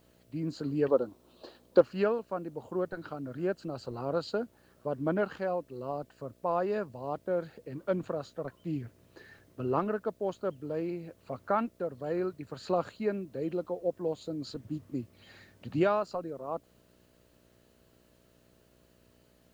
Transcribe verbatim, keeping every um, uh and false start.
dienslewering. Te veel van die begroting gaan reeds na salarisse, wat minder geld laat vir paaie, water en infrastruktuur. Belangrike poste bly vakant terwyl die verslag geen duidelike oplossings bied nie. Die D A sal die raad